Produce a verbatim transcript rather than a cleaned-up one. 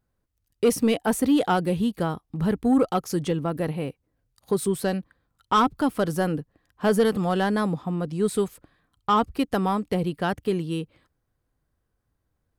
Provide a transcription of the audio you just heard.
اس میں عصری آگہی کا بھرپور عکس جلوہ گر ہے خصوصاً آپ کا فرزند حضرت مولانا محمد یوسف آپ کے تمام تحریکات کے لیے